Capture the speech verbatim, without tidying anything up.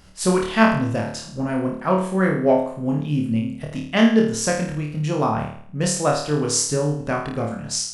So it happened that, when I went out for a walk one evening at the end of the second week in July, Miss Lester was still without a governess.